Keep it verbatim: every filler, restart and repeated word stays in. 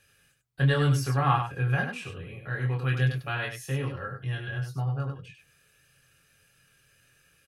Anil and Sarath eventually are able to identify Sailor in a small village.